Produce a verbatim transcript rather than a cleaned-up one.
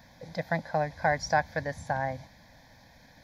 different colored cardstock for this side.